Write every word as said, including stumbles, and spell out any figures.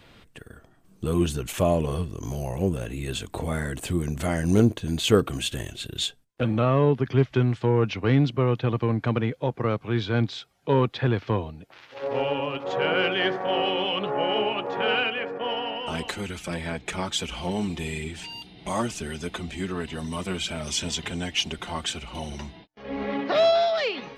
Those that follow the moral that he has acquired through environment and circumstances. And now the Clifton Forge Waynesboro Telephone Company Opera presents Au Telephone. Au telephone, au telephone. I could if I had Cox at home, Dave. Arthur, the computer at your mother's house, has a connection to Cox at home.